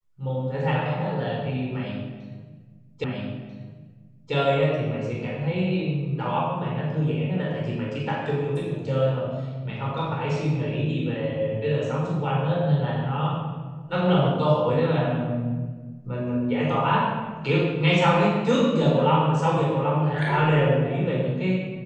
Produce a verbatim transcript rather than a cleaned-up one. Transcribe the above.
Môn thể thao khác á, là khi mày mày chơi á, thì mày sẽ cảm thấy đầu óc của mày nó thư giãn á, là tại vì mày chỉ tập trung vô cái cuộc chơi thôi, mày không có phải suy nghĩ gì về cái đời sống xung quanh hết, nên là nó nó cũng là một cơ hội để mà mình mình mình giải tỏa. Kiểu ngay sau cái trước giờ cầu lông và sau giờ cầu lông là tao đều nghĩ về những cái